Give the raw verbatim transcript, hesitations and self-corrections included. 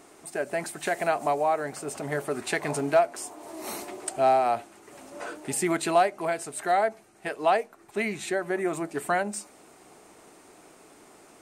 Thanks for checking out my watering system here for the chickens and ducks. Uh, if you see what you like, go ahead and subscribe, hit like, please share videos with your friends.